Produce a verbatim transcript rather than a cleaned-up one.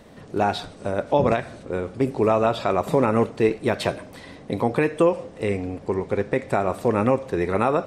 las eh, obras eh, vinculadas a la zona norte y a Chana. En concreto, en, por lo que respecta a la zona norte de Granada,